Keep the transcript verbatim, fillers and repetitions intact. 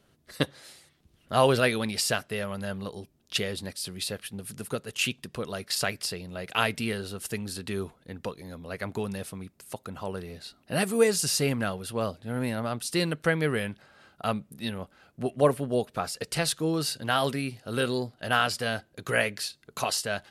I always like it when you sat there on them little chairs next to reception. They've, they've got the cheek to put like sightseeing, like ideas of things to do in Buckingham. Like I'm going there for me fucking holidays. And everywhere's the same now as well. You know what I mean? I'm, I'm staying in the Premier Inn. Um, you know, what, what if we walked past a Tesco's, an Aldi, a Lidl, an Asda, a Greggs, a Costa,